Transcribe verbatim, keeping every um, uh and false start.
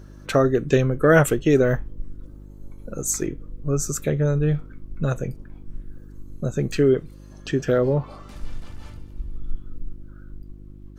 target demographic either. Let's see, what's this guy gonna do? Nothing. Nothing too too terrible.